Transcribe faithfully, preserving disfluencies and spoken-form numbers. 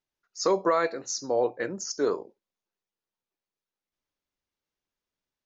So bright and small and still!